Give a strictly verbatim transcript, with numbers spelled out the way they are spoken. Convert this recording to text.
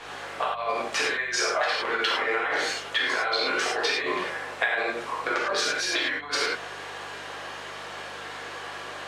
Um, today is October the twenty-ninth, two thousand fourteen, and the person that's interviewed was